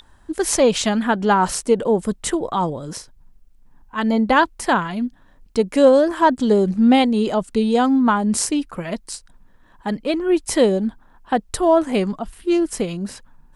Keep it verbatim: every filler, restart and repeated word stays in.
The conversation had lasted over two hours, and in that time the girl had learned many of the young man's secrets, and in return had told him a few things